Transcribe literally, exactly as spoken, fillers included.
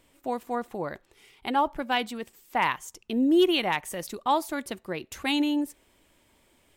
four four four, and I'll provide you with fast, immediate access to all sorts of great trainings,